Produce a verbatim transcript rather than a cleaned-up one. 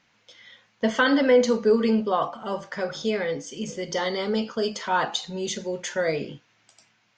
The fundamental building block of coherence is the dynamically typed mutable tree.